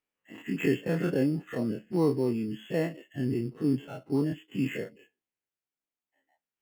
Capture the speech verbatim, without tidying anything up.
It features everything from the four volume set and includes a bonus t-shirt.